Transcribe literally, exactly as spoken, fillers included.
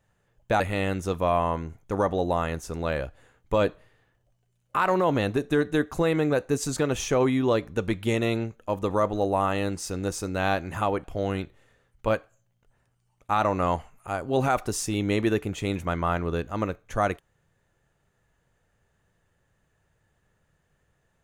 back to the hands of um, the Rebel Alliance and Leia. But I don't know, man. They're they're claiming that this is going to show you like the beginning of the Rebel Alliance and this and that and how it point. But I don't know. I, we'll have to see. Maybe they can change my mind with it. I'm going to try to